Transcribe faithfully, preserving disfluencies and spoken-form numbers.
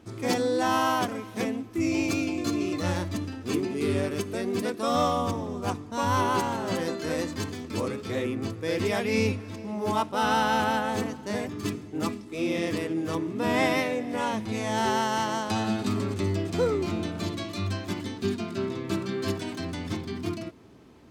Que la Argentina invierten de todas partes, porque imperialismo aparte nos quieren homenajear.